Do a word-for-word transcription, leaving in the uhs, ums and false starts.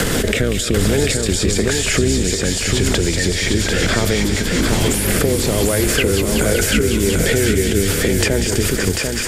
The Council of Ministers is extremely sensitive to these issues, having fought our way through a three-year period of intense difficulty.